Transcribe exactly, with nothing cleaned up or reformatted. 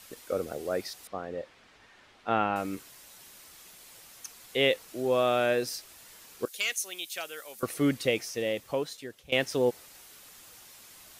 Go to my likes to find it. Um, it was, we're canceling each other over food takes today. Post your cancel